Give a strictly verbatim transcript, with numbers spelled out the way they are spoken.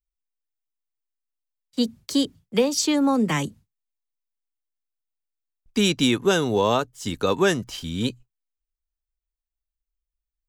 筆記練習問題。弟弟问我几个问题。